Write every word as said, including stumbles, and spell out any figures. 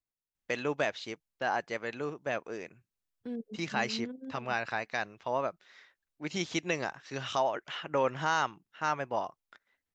เป็นรูปแบบชิปแต่อาจจะเป็นรูปแบบอื่นอืที่คล้ายชิปมทำงานคล้ายกันเพราะว่าแบบวิธีคิดหนึ่งอ่ะคือเขาโดนห้ามห้ามไม่บอก